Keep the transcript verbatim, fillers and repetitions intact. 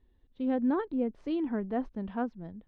She had not yet seen her destined husband,